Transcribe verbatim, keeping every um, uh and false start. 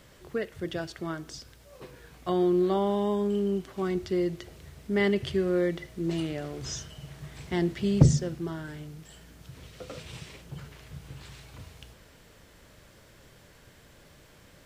Quit for just once. Own long, pointed, manicured nails and peace of mind.